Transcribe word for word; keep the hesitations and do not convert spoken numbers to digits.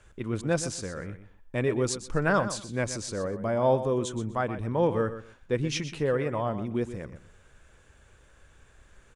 It was necessary, and it was pronounced necessary by all those who invited him over, that he should carry an army with him.